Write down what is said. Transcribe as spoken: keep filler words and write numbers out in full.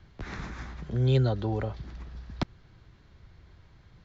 нина дура